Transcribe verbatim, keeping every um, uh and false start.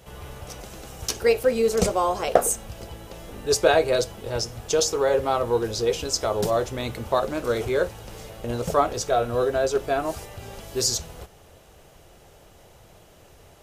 Great for users of all heights. This bag has, has just the right amount of organization. It's got a large main compartment right here, and in the front it's got an organizer panel. This is